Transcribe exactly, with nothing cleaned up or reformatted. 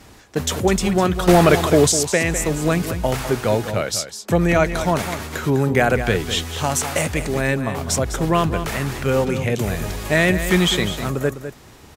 The twenty-one kilometre course spans the length of the Gold Coast, from the iconic Coolangatta Beach, past epic landmarks like Currumbin and Burleigh Headland, and finishing under the